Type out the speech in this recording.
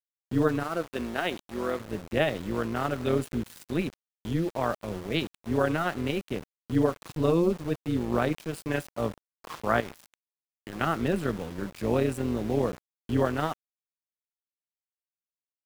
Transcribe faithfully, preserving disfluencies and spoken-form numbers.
You are not of the night, you are of the day. You are not of those who sleep, you are awake. You are not naked, you are clothed with the righteousness of Christ. You're not miserable, your joy is in the Lord. You are not